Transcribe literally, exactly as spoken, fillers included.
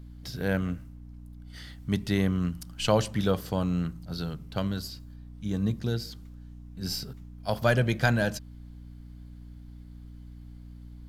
ähm, mit dem Schauspieler von, also Thomas Ian Nicholas, ist auch weiter bekannt als